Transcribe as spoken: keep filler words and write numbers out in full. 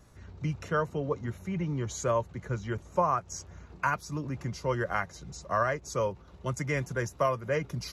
Be careful what you're feeding yourself, because your thoughts absolutely control your actions. All right. So once again, today's thought of the day, control